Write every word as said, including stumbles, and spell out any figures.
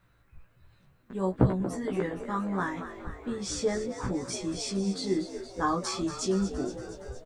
有朋自远方来，必先苦其心志，劳其筋骨。